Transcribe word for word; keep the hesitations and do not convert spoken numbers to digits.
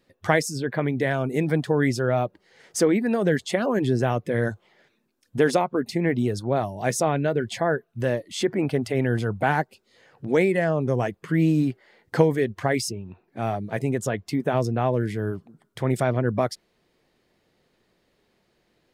prices are coming down, inventories are up. So even though there's challenges out there, there's opportunity as well. I saw another chart that shipping containers are back way down to like pre-COVID pricing. Um, I think it's like two thousand dollars or twenty-five hundred bucks.